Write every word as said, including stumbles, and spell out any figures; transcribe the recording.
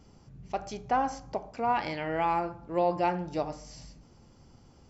Fajitas Dhokla and Rogan Josh